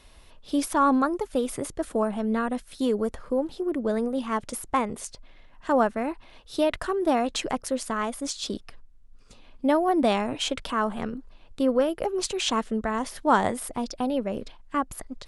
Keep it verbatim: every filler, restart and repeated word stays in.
He saw among the faces before him not a few with whom he would willingly have dispensed. However, he had come there to exercise his cheek. No one there should cow him. The wig of Mister Chaffanbrass was, at any rate, absent.